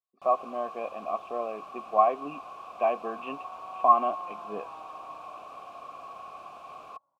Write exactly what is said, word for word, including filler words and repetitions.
South America, and Australia, the widely divergent fauna exists.